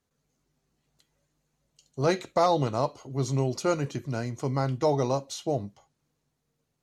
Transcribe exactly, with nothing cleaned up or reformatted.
Lake Balmanup was an alternative name for Mandogalup Swamp.